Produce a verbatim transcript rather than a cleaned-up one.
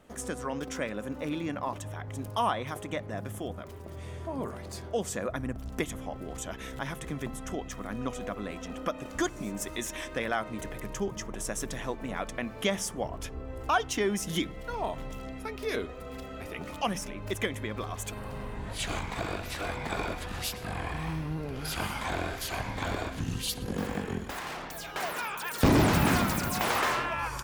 Dexters are on the trail of an alien artifact, and I have to get there before them. All right. Also, I'm in a bit of hot water. I have to convince Torchwood I'm not a double agent, but the good news is they allowed me to pick a Torchwood assessor to help me out, and guess what? I chose you. Oh, thank you, I think. Honestly, it's going to be a blast.